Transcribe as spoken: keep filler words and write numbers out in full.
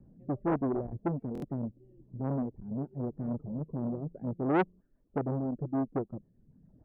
จะช่วยดูแลซึ่งกันและกันและในฐานะอัยการของนครลอสแอนเจลิสจะดำเนินคดีเกี่ยวกับ